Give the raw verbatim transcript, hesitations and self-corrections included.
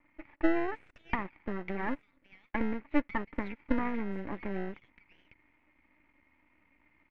asked Sylvia, and Mister Tucker smilingly agreed.